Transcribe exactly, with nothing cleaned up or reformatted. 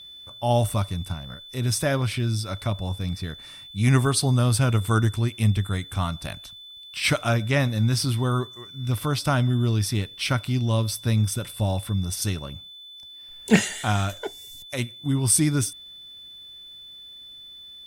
all fucking time. It establishes a couple of things here. Universal knows how to vertically integrate content. Ch- again, and this is where the first time we really see it, Chucky loves things that fall from the ceiling. uh, we will see this